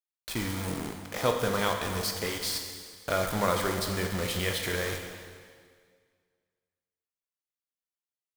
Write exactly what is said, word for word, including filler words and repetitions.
to help them out in this case, uh, from what I was reading some new information yesterday.